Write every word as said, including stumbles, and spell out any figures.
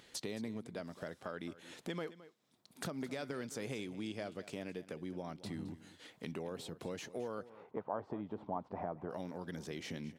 standing with the Democratic Party, they might come together and say, hey, we have a candidate that we want to endorse or push, or if our city just wants to have their own organization